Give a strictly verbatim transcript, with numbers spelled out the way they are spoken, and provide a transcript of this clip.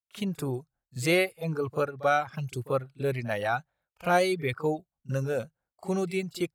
खिन्थु जे एंगोलफोर बा हान्थुफोर लोरिनाया फ्राय बेखौ नोङो खुनुदिन थिक